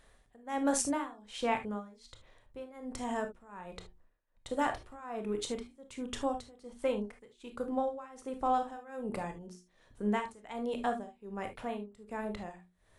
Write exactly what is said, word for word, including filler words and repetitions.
and there must now, she acknowledged, be an end to her pride, to that pride which had hitherto taught her to think that she could more wisely follow her own guidance than that of any other who might claim to guide her.